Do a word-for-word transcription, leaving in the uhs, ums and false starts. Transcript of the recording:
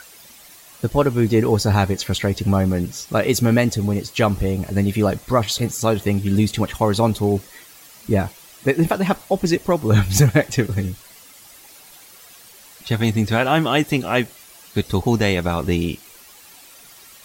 the Podoboo did also have its frustrating moments. Like, its momentum when it's jumping, and then if you, like, brush against the side of things, you lose too much horizontal. Yeah. In fact, they have opposite problems, effectively. Do you have anything to add? I'm, I think I could talk all day about the